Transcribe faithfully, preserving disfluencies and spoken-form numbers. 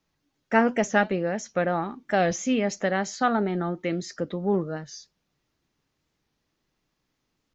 Cal que sàpigues, però, que ací estaràs solament el temps que tu vulgues.